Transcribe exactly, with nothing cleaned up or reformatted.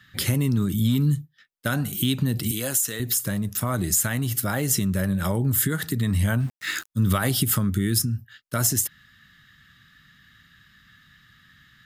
Kenne nur ihn, dann ebnet er selbst deine Pfade. Sei nicht weise in deinen Augen, fürchte den Herrn und weiche vom Bösen. Das ist